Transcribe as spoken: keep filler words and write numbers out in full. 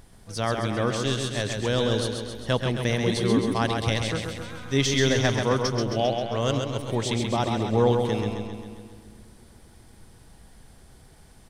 desire to be nurses, as well as helping families who are fighting cancer. This year they have a virtual walk run. Of course, anybody in the world can